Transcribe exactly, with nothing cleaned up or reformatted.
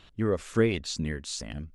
"You're afraid," sneered Sam.